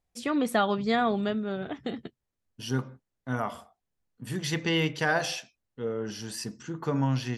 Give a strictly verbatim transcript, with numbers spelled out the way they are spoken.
question, mais ça revient au même. euh, Je, alors, vu que j'ai payé cash, euh, je sais plus comment j'ai